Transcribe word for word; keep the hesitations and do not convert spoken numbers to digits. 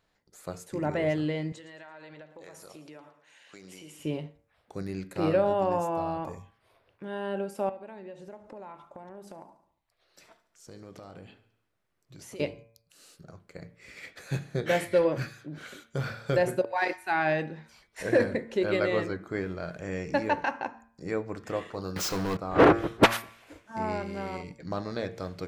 Sulla fastidiosa. pelle in generale mi dà un po' Esatto. fastidio. Sì, Quindi sì. con il caldo Però, dell'estate, eh, lo so, però mi piace troppo l'acqua, non lo so. sai nuotare, giusto? Sì, Ah, ok. that's the, that's the white side. Eh, eh, Kicking la cosa è in. quella. eh, io, io purtroppo non so nuotare, Oh no. e- ma non è tanto